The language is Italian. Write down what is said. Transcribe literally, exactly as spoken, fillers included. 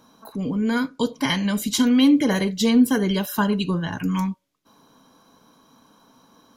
Kun ottenne ufficialmente la reggenza degli affari di governo.